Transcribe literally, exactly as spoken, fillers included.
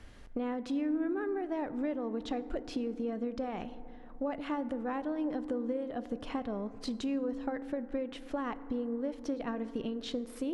Now, do you remember that riddle which I put to you the other day? What had the rattling of the lid of the kettle to do with Hartford Bridge Flat being lifted out of the ancient sea?